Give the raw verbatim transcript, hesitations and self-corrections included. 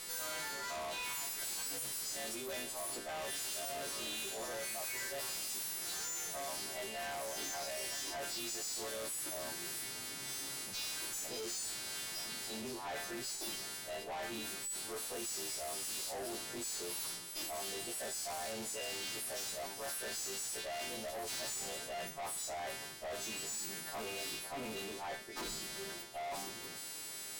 And we went and talked about uh, the order of Melchizedek, um, and now how, that, how Jesus sort of um, is the new high priest, and why he replaces um, the old priesthood. Um, the different signs and different um, references to that in the Old Testament that prophesied about Jesus coming and becoming the new high priest. Um,